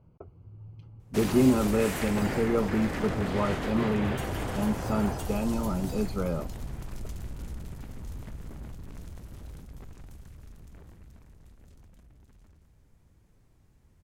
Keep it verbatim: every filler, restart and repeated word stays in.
Medina lived in Imperial Beach with his wife Emily and sons Daniel and Israel.